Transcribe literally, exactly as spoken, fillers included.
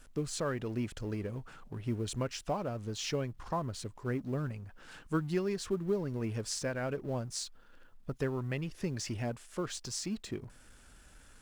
though sorry to leave Toledo, where he was much thought of as showing promise of great learning. Virgilius would willingly have set out at once, but there were many things he had first to see to.